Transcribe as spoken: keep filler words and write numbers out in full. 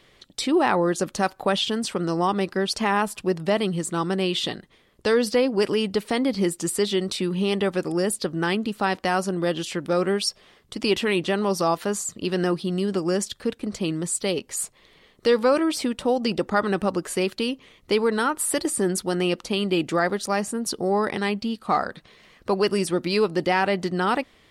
Two hours of tough questions from the lawmakers tasked with vetting his nomination. Thursday, Whitley defended his decision to hand over the list of ninety-five thousand registered voters to the Attorney General's office, even though he knew the list could contain mistakes. They're voters who told the Department of Public Safety they were not citizens when they obtained a driver's license or an I D card. But Whitley's review of the data did not